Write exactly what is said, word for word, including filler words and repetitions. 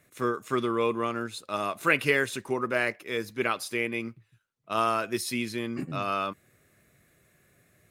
for, for the Roadrunners. Uh, Frank Harris, the quarterback, has been outstanding uh, this season. Uh,